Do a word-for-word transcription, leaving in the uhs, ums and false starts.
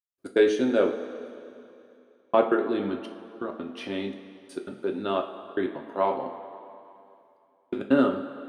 Location that moderately mature on change, but not a frequent problem. To them,